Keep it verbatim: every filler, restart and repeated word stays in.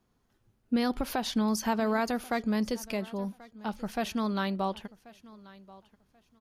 Male professionals have a rather fragmented schedule of professional nine-ball tournaments.